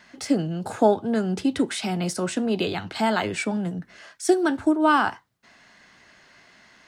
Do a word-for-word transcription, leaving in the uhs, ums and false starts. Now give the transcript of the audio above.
ถึงโค้ดหนึ่งที่ถูกแชร์ในโซเชียลมีเดียอย่างแพร่หลายอยู่ช่วงหนึ่งซึ่งมันพูดว่า